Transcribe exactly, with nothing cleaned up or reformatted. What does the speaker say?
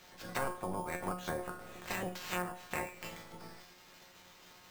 Absolutely looks safer. Fantastic.